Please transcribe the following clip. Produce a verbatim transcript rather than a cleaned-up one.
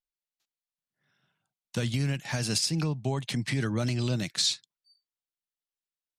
The unit has a single board computer running Linux.